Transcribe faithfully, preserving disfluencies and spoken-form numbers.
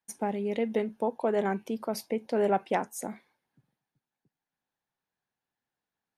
trasparire ben poco dell'antico aspetto della piazza.